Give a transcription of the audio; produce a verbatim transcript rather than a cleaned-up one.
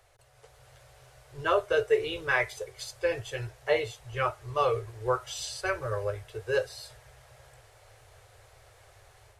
Note that the Emacs extension Ace Jump Mode works similarly to this.